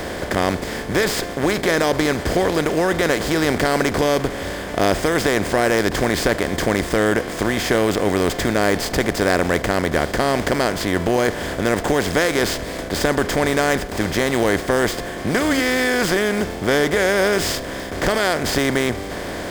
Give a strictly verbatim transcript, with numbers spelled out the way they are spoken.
Um, this weekend, I'll be in Portland, Oregon at Helium Comedy Club. Uh, Thursday and Friday, the twenty-second and twenty-third. Three shows over those two nights. Tickets at adam ray comedy dot com. Come out and see your boy. And then, of course, Vegas, December twenty-ninth through January first. New Year's in Vegas. Come out and see me.